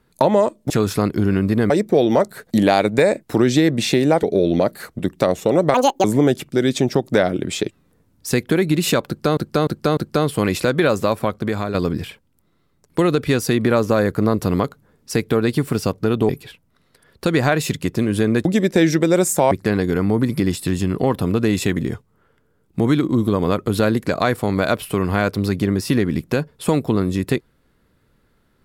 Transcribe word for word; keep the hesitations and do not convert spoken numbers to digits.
Ama çalışılan ürünün dinamik sahip olmak, ileride projeye bir şeyler olmak bulduktan sonra bence yazılım ekipleri için çok değerli bir şey. Sektöre giriş yaptıktan tıktan tıktan tıktan sonra işler biraz daha farklı bir hal alabilir. Burada piyasayı biraz daha yakından tanımak, sektördeki fırsatları doğru gerekir. Tabii her şirketin üzerinde bu gibi tecrübelere sahiplerine göre mobil geliştiricinin ortamı da değişebiliyor. Mobil uygulamalar özellikle iPhone ve App Store'un hayatımıza girmesiyle birlikte son kullanıcıyı tek